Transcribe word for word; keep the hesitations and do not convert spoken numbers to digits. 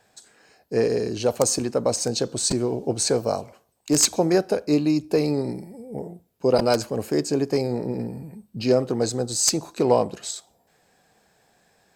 é, já facilita bastante, é possível observá-lo. Esse cometa, ele tem, por análise que foram feitas, ele tem um diâmetro mais ou menos de cinco quilômetros.